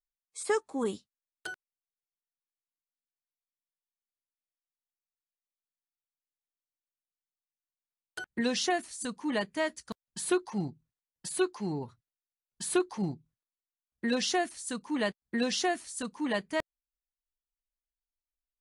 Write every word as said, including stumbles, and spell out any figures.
Secouer. Le chef secoue la tête quand... Secoue. Secours. Secoue. Le chef secoue la... Le chef secoue la tête.